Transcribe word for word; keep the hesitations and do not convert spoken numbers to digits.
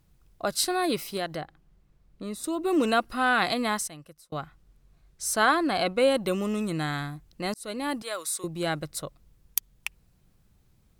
Ochena ye fiada. Nsuo be muna pa enya asenketwa. Saa na ebeye demu no nyina, nanso enya ade a osuo bia beto.